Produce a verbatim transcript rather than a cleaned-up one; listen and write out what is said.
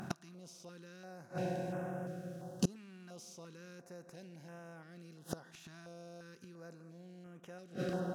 أقم الصلاة إن الصلاة تنهى عن الفحشاء والمنكر